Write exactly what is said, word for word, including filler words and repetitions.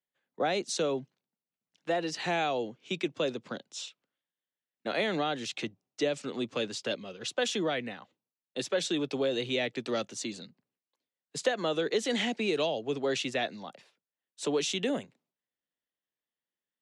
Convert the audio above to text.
right? So that is how he could play the prince. Now, Aaron Rodgers could definitely play the stepmother, especially right now, especially with the way that he acted throughout the season. The stepmother isn't happy at all with where she's at in life. So what's she doing?